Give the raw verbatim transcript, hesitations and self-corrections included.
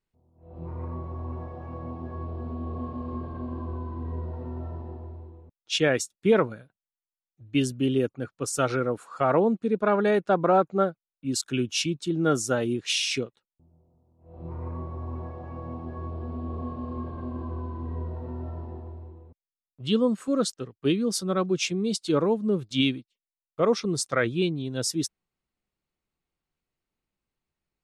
Часть первая. Безбилетных пассажиров Харон переправляет обратно исключительно за их счет. Дилан Форестер появился на рабочем месте ровно в девять. В хорошем настроении и на свист